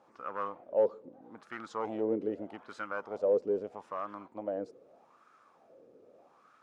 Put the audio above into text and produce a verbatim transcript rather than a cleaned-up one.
Aber auch mit vielen solchen Jugendlichen gibt es ein weiteres Ausleseverfahren und Nummer eins